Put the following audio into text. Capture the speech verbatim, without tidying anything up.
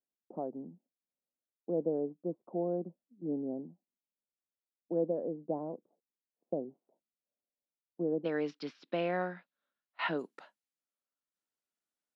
pardon. Where there is discord, union. Where there is doubt, faith. Where there is despair, hope.